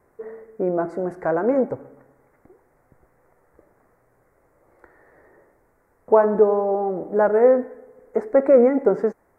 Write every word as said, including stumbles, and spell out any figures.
y máximo escalamiento. Cuando la red es pequeña, entonces